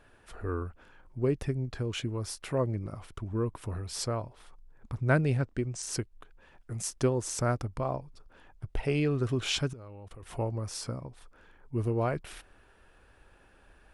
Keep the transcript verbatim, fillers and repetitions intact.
her waiting till she was strong enough to work for herself. But Nanny had been sick, and still sat about, a pale little shadow of her former self, with a white